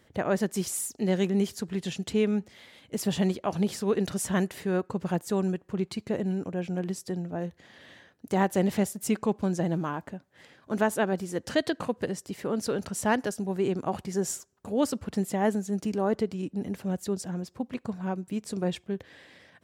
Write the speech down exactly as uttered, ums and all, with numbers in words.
Der äußert sich in der Regel nicht zu politischen Themen, ist wahrscheinlich auch nicht so interessant für Kooperationen mit PolitikerInnen oder JournalistInnen, weil der hat seine feste Zielgruppe und seine Marke. Und was aber diese dritte Gruppe ist, die für uns so interessant ist und wo wir eben auch dieses große Potenzial sind, sind die Leute, die ein informationsarmes Publikum haben, wie zum Beispiel